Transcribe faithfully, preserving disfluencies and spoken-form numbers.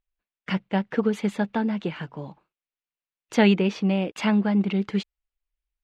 각각 그곳에서 떠나게 하고 저희 대신에 장관들을 두시